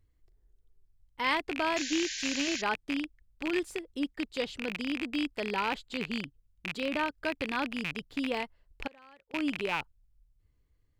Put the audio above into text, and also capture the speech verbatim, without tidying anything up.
ऐतबार गी चिरें रातीं पुलस इक चश्मदीद दी तलाश च ही जेह्‌ड़ा घटना गी दिक्खियै फरार होई गेआ।